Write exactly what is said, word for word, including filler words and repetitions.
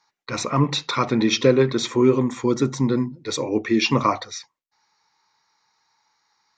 Das Amt trat an die Stelle des früheren Vorsitzenden des Europäischen Rates.